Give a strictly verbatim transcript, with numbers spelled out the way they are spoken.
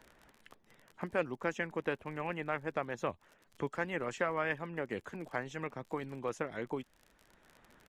한편 루카셴코 대통령은 이날 회담에서 북한이 러시아와의 협력에 큰 관심을 갖고 있는 것을 알고 있